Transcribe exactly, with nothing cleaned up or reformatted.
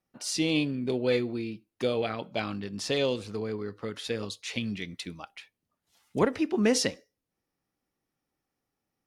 seeing the way we go outbound in sales or the way we approach sales changing too much. What are people missing?